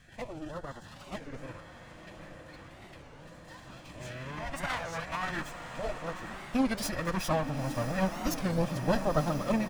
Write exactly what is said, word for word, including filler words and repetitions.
Here we get to see another shot of the horsepower. Now, this camera is right far behind my enemy.